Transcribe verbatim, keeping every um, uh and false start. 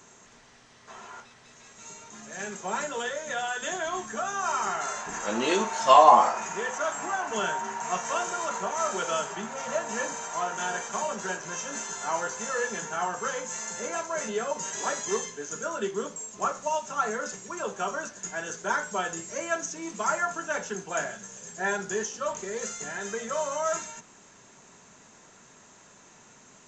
And finally, a new car. A new car. It's a Gremlin. A fun little car with a V eight engine, automatic column transmission, power steering and power brakes, A M radio, light group, visibility group, white wall tires, wheel covers, and is backed by the A M C Buyer Protection Plan. And this showcase can be yours